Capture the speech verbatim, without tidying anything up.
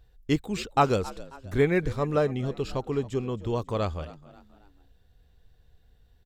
একুশ August grenade হামলায় নিহত সকলের জন্য দোয়া করা হয়।